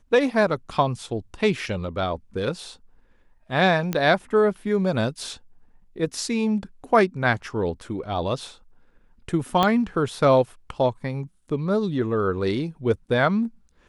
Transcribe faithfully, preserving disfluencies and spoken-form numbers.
They had a consultation about this, and after a few minutes it seemed quite natural to Alice to find herself talking familiarly with them